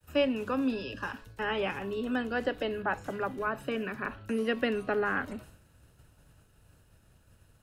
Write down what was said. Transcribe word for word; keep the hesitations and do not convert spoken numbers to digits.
เส้นก็มีค่ะอ่าอย่างอันนี้มันก็จะเป็นบัตรสำหรับวาดเส้นนะคะอันนี้จะเป็นตาราง